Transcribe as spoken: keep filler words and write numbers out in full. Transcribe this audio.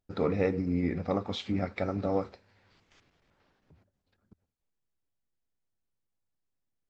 تقولها لي نتناقش فيها الكلام دوت.